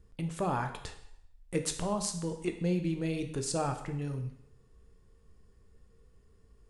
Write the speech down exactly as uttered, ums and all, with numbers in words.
In fact, it's possible it may be made this afternoon.